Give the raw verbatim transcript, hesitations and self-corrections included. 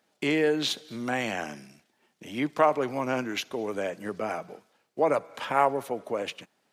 is man? Now, you probably want to underscore that in your Bible. What a powerful question.